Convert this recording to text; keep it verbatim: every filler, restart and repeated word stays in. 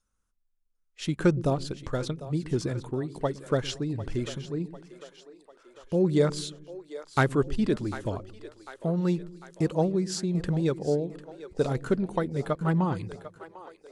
She could thus at present meet his enquiry quite freshly and patiently. "Oh yes, I've repeatedly thought, only it always seemed to me of old that I couldn't quite make up my mind.